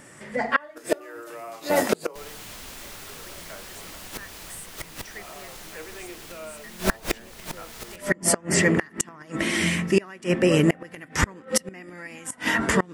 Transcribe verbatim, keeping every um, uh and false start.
The Alex in your uh, facility. Everything is uh, different songs from that time. The idea being that we're going to prompt memories, prompt